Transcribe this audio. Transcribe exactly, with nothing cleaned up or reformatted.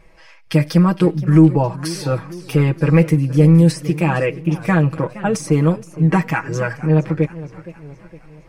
che ha chiamato Blue Box, che permette di diagnosticare il cancro al seno da casa, nella propria